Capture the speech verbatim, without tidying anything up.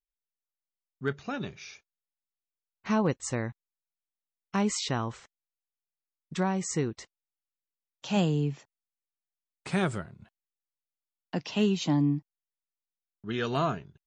Replenish. Howitzer. Ice shelf. Dry suit. Cave. Cavern. Occasion. Realign.